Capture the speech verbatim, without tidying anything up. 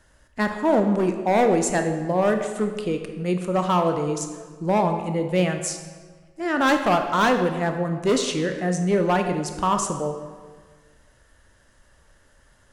At home, we always had a large fruitcake made for the holidays long in advance, and I thought I would have one this year as near like it as possible.